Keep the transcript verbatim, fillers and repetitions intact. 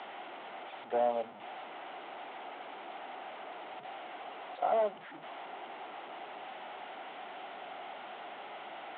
جامد. عادي.